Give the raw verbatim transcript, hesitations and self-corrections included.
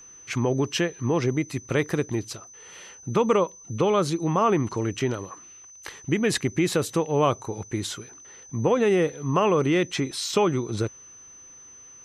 moguće može biti prekretnica. Dobro dolazi u malim količinama. Biblijski pisac to ovako opisuje. Bolje je malo riječi solju za